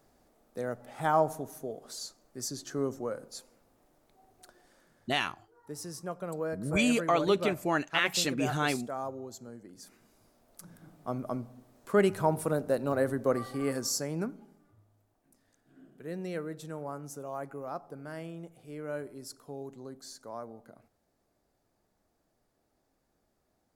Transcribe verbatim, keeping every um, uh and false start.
They're a powerful force. This is true of words. Now, this is not going to work for we are looking for an action behind Star Wars movies. I'm, I'm pretty confident that not everybody here has seen them. But in the original ones that I grew up, the main hero is called Luke Skywalker.